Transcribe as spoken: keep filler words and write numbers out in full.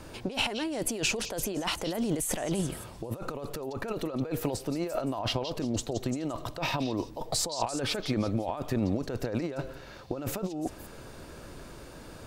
بحماية شرطة الاحتلال الإسرائيلي. وذكرت وكالة الأنباء الفلسطينية أن عشرات المستوطنين اقتحموا الأقصى على شكل مجموعات متتالية ونفذوا